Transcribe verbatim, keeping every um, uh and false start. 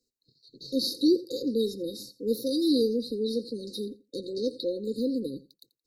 Astute in business, within a year he was appointed a director of the company.